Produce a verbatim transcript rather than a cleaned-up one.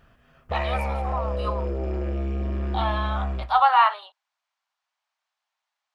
يعني لازم يكون بيوم آه اتقبض عليه.